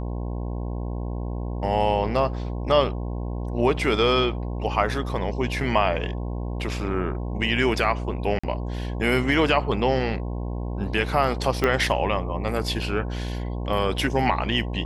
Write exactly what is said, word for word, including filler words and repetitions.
哦，那那我觉得我还是可能会去买，就是 V 六加混动吧，因为 V 六加混动，你别看它虽然少两缸，但它其实，呃，据说马力比